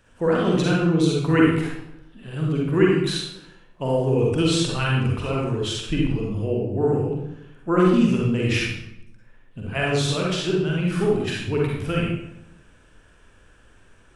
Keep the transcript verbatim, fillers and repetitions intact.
For Alexander was a Greek, and the Greeks, although at this time the cleverest people in the whole world, were a heathen nation, and as such did many foolish, wicked things.